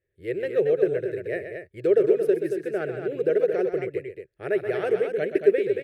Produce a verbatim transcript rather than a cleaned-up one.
என்னங்க ஹோட்டல் நடத்துறீங்க? இதோட ரூம் சர்வீஸ்க்கு நான் மூணு தடவை கால் பண்ணிட்டேன், ஆனா யாருமே கண்டுக்கவே இல்லை.